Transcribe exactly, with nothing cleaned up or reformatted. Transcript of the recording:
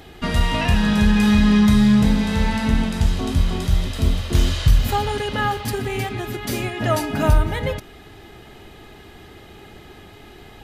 Followed him out to the end of the pier, don't come any